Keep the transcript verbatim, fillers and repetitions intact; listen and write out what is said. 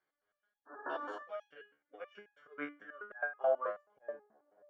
What should, what should we do that always